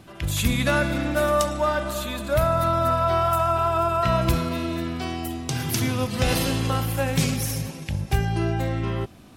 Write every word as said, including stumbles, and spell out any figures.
She doesn't know what she's done. Feel the breath in my face.